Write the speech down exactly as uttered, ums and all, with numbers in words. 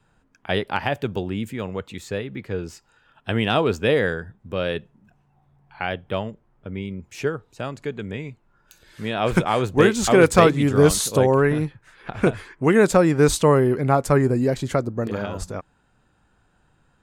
I, I have to believe you on what you say because, I mean, I was there, but I don't, I mean, sure, sounds good to me. I mean, I was, I was. We're ba- just going to tell you drunk. this story. Like, We're going to tell you this story and not tell you that you actually tried to burn yeah. the house down.